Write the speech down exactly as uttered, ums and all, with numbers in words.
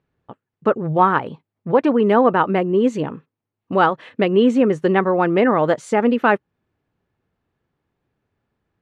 But why? What do we know about magnesium? Well, magnesium is the number one mineral that seventy-five